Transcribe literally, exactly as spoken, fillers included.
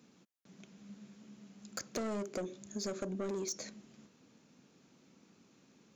кто это за футболист?